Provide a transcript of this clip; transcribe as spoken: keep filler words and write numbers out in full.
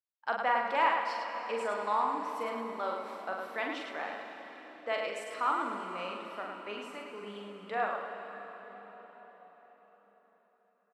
A baguette is a long, thin loaf of French bread that is commonly made from basic lean dough.